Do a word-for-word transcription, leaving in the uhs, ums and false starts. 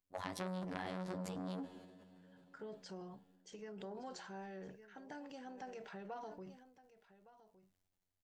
과정인가요, 선생님? 그렇죠. 지금 너무 잘 한 단계 한 단계 밟아가고 있,